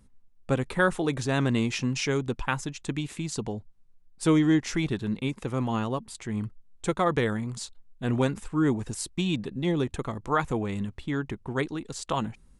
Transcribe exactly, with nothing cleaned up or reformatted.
but a careful examination showed the passage to be feasible, so we retreated an eighth of a mile upstream, took our bearings, and went through with a speed that nearly took our breath away and appeared to greatly astonish